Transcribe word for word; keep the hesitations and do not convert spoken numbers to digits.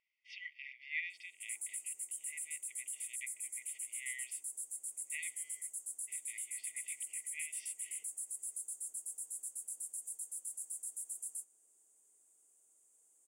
So I've used an ink and private image flipping technique for years. Never have I used anything like this.